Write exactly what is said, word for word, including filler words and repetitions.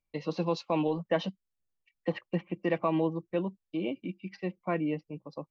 E se você fosse famoso, você acha, você acha que você seria famoso pelo quê? E o que que você faria, assim, com a sua